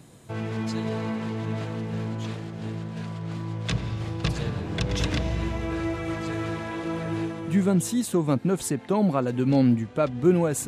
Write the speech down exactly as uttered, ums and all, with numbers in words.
Du vingt-six au vingt-neuf septembre, à la demande du pape Benoît